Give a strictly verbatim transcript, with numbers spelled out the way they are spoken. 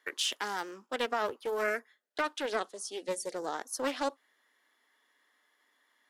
church? Um, what about your doctor's office you visit a lot? So I help